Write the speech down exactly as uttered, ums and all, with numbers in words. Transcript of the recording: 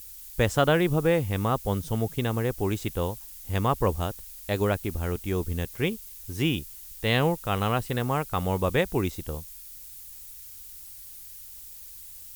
পেচাদাৰীভাৱে হেমা পঞ্চমুখী নামেৰে পৰিচিত হেমা প্ৰভাথ এগৰাকী ভাৰতীয় অভিনেত্ৰী যি তেওঁৰ কানাড়া চিনেমাৰ কামৰ বাবে পৰিচিত।